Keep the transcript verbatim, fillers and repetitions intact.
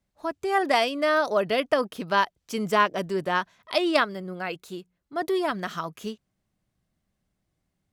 ꯍꯣꯇꯦꯜꯗ ꯑꯩꯅ ꯑꯣꯔꯗꯔ ꯇꯧꯈꯤꯕ ꯆꯤꯟꯖꯥꯛ ꯑꯗꯨꯗ ꯑꯩ ꯌꯥꯝꯅ ꯅꯨꯡꯉꯥꯏꯈꯤ꯫ ꯃꯗꯨ ꯌꯥꯝꯅ ꯍꯥꯎꯈꯤ꯫